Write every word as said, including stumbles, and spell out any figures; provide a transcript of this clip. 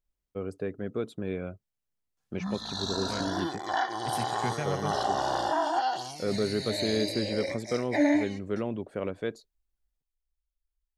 euh, rester avec mes potes, mais, euh, mais je pense qu'il faudra aussi Ouais. limiter. Et c'est ce que tu veux faire Faire maintenant? l'info. Euh, bah, je vais passer, c'est- j'y vais principalement pour le nouvel an, donc faire la fête.